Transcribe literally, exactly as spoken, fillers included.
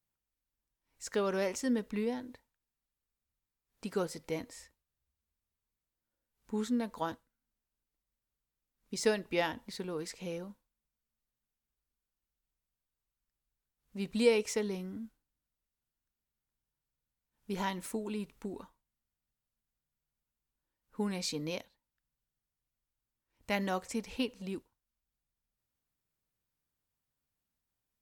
Skriver du altid med blyant? De går til dans. Bussen er grøn. Vi så en bjørn i zoologisk have. Vi bliver ikke så længe. Vi har en fugl i et bur. Hun er genert. Der er nok til et helt liv.